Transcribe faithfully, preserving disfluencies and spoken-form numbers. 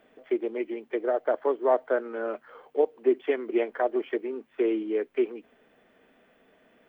de mediu integrat a fost luată în opt decembrie în cadrul ședinței tehnice